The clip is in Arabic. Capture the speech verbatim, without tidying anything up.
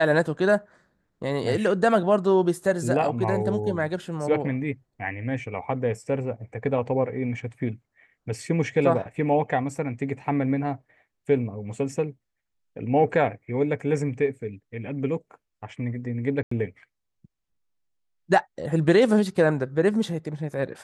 اعلانات وكده، يعني اللي ماشي. قدامك برضو بيسترزق لا او ما كده، انت ممكن ما هو يعجبش سيبك الموضوع. من دي، يعني ماشي لو حد هيسترزق انت كده يعتبر ايه مش هتفيده. بس في مشكله بقى، صح. في مواقع مثلا تيجي تحمل منها فيلم او مسلسل، الموقع يقول لك لازم تقفل الاد بلوك عشان نجيب نجيب لك اللينك. لا، في البريف مفيش الكلام ده، البريف مش هيت... مش هيتعرف.